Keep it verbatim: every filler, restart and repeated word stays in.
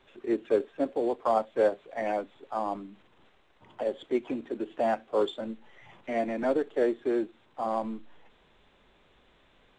it's as simple a process as, um, as speaking to the staff person. And in other cases, um,